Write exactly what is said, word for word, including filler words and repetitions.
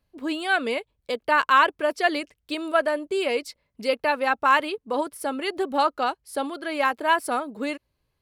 भुइयाँमे एकटा आर प्रचलित किंवदन्ती अछि जे एकटा व्यापारी बहुत समृद्ध भऽ कऽ समुद्र यात्रासँ घुरि